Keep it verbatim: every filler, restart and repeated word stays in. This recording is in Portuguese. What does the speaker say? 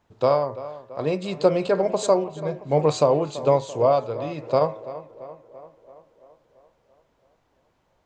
tal. Além de também que é bom pra saúde, né? Bom pra saúde, se dá uma suada ali e tal.